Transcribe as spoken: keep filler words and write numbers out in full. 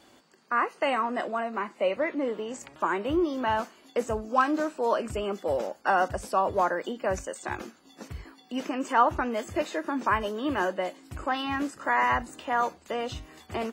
I found that one of my favorite movies, Finding Nemo, is a wonderful example of a saltwater ecosystem. You can tell from this picture from Finding Nemo that clams, crabs, kelp, fish, and